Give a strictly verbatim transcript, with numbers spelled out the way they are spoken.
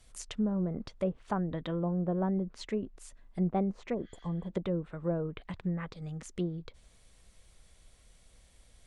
next moment they thundered along the London streets and then straight onto the Dover Road at maddening speed.